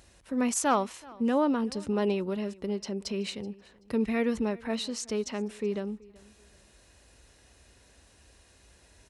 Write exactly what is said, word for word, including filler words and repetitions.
For myself, no amount of money would have been a temptation compared with my precious daytime freedom.